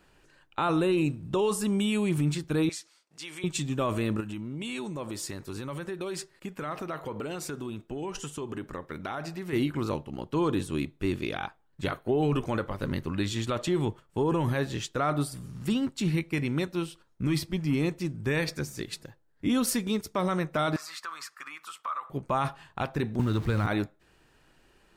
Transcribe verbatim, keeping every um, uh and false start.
A Lei doze mil e vinte e três, de vinte de novembro de mil novecentos e noventa e dois, que trata da cobrança do Imposto sobre Propriedade de Veículos Automotores, o I P V A. De acordo com o Departamento Legislativo, foram registrados vinte requerimentos no expediente desta sexta. E os seguintes parlamentares estão inscritos para ocupar a tribuna do plenário: